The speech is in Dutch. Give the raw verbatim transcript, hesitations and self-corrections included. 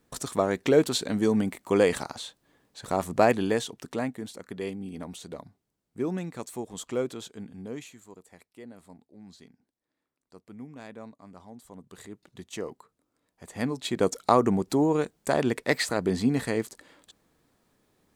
waren Kleuters en Wilmink collega's. Ze gaven beide les op de Kleinkunstacademie in Amsterdam. Wilmink had volgens Kleuters een neusje voor het herkennen van onzin. Dat benoemde hij dan aan de hand van het begrip de choke. Het hendeltje dat oude motoren tijdelijk extra benzine geeft,